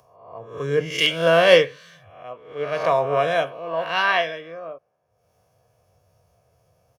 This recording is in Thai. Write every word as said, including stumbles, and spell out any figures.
เอาปืนจริงเลยเอาปืนมาจ่อหัวเนี่ยร้องไห้อะไรเงี้ย